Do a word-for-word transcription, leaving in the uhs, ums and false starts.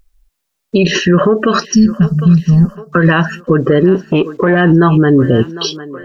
Il fut remporté par Ivo, Olaf Odden et Ola Normandek.